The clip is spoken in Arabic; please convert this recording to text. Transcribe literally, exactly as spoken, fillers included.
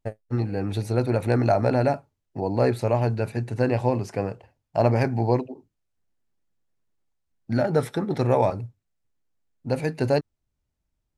المسلسلات والافلام اللي عملها، لا والله بصراحة ده في حتة تانية خالص كمان. انا بحبه برضو. لا ده في قمة الروعة ده. ده في حتة تانية.